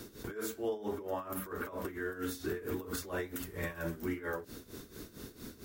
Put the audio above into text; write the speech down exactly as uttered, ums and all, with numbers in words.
This will go on for a couple of years, it looks like, and we are